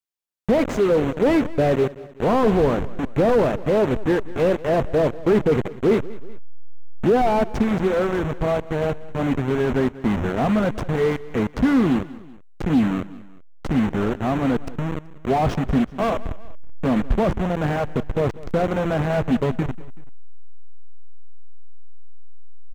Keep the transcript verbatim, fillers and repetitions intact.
Takes a leap by the Longhorns to go ahead with your N F L free pick of the week. Yeah, I teased it earlier in the podcast. Funny because it is a teaser. I'm going to take a two-team teaser. I'm going to tease Washington up from plus one and a half to plus seven and a half in both these.